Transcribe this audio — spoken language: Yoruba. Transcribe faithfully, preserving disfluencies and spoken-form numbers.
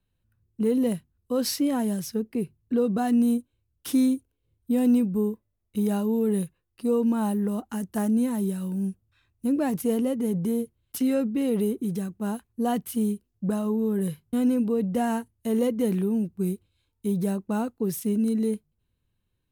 lélẹ̀ ó ṣí àyà sókè ló bá ní kí yáníbo ìyàwó rẹ̀ kí ó máa lọ ata ní àyà òun. Nígbà tí ẹlẹ́dẹ̀ dé tí ó béèrè ìjàpá láti gba owó rẹ̀, yáníbo dá ẹlẹ́dẹ̀ lóhùn pé ìjàpá kò sí nílé.